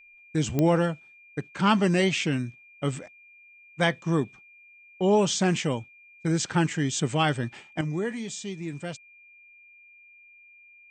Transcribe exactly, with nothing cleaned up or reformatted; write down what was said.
there's water. The combination of that group, all essential to this country surviving. And where do you see the investment?